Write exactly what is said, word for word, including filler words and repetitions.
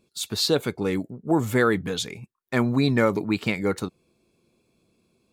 specifically, we're very busy and we know that we can't go to